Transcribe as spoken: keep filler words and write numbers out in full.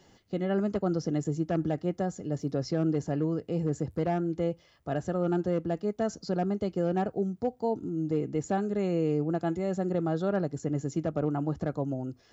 Generalmente cuando se necesitan plaquetas, la situación de salud es desesperante. Para ser donante de plaquetas solamente hay que donar un poco de, de sangre, una cantidad de sangre mayor a la que se necesita para una muestra común.